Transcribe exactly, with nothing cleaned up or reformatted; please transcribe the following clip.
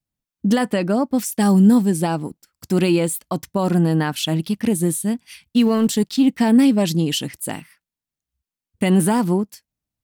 Dlatego powstał nowy zawód, który jest odporny na wszelkie kryzysy i łączy kilka najważniejszych cech. Ten zawód